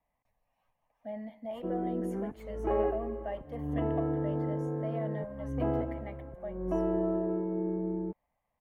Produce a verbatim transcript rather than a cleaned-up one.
When neighboring switches are owned by different operators, they are known as interconnect points.